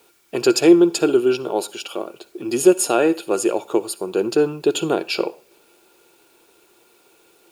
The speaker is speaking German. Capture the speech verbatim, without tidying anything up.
Entertainment Television ausgestrahlt. In dieser Zeit war sie auch Korrespondentin der Tonight Show.